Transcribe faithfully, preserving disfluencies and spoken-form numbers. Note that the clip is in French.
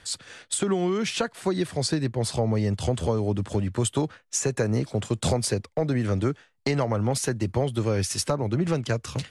Selon eux, chaque foyer français dépensera en moyenne trente-trois euros de produits postaux cette année contre trente-sept en deux mille vingt-deux. Et normalement, cette dépense devrait rester stable en deux mille vingt-quatre.